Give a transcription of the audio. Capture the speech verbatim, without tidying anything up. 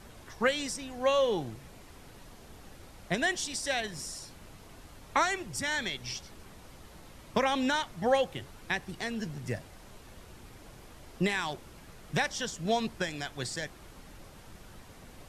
Crazy road. And then she says, I'm damaged, but I'm not broken at the end of the day. Now, that's just one thing that was said.